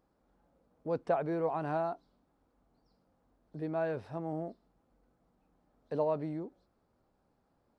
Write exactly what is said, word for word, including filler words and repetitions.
والتعبير عنها بما يفهمه الغبي